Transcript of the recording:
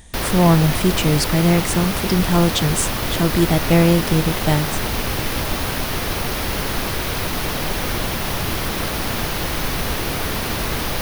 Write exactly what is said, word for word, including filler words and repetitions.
Form and features by their exalted intelligence shall be that variegated bed.